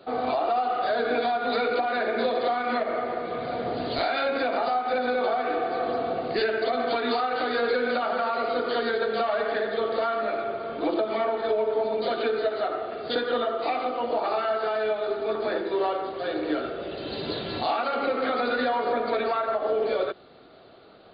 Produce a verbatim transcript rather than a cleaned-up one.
हालात ऐसे नाजुक है सारे हिंदुस्तान में, ऐसे हालात है मेरे भाई, ये संघ परिवार का ये एजेंडा है, आरएसएस का ये एजेंडा है कि हिंदुस्तान में मुसलमानों के वोट को मुंतशिर कर कर सेकुलर ताकतों को हराया जाए और इस मुल्क में हिंदू राज कायम किया जाए। आरएसएस का नजरिया और संघ परिवार का हो गया।